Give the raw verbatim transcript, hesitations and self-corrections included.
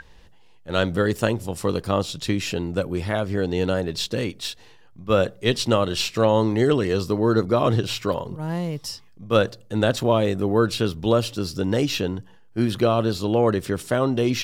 And I'm very thankful for the Constitution that we have here in the United States. But it's not as strong nearly as the Word of God is strong. Right. But, and that's why the Word says, blessed is the nation whose God is the Lord. If your foundation